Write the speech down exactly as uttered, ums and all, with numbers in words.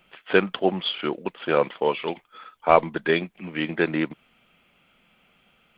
Zentrums für Ozeanforschung haben Bedenken wegen der Neben